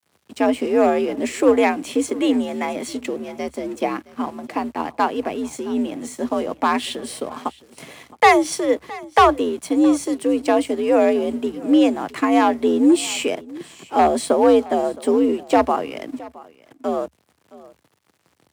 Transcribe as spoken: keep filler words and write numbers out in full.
教学幼儿园的数量其实历年来也是逐年在增加。好，我们看到到一百一十一年的时候有八十所。好，但是到底沉浸式族语教学的幼儿园里面呢、哦，它要遴选呃所谓的族语教保员，呃。